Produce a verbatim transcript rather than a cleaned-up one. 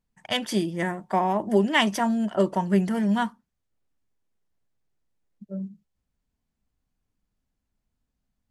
Em chỉ ờ, có bốn ngày trong ở Quảng Bình thôi đúng không? Ừ.